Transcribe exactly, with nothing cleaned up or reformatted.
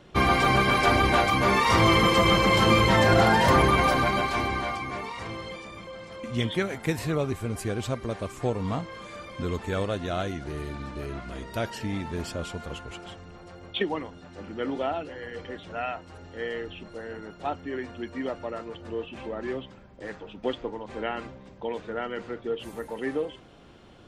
¿Y en qué, qué se va a diferenciar esa plataforma de lo que ahora ya hay del, del MyTaxi, de esas otras cosas? Sí, bueno, en primer lugar, eh, será eh, súper fácil e intuitiva para nuestros usuarios. Eh, por supuesto, conocerán, conocerán el precio de sus recorridos.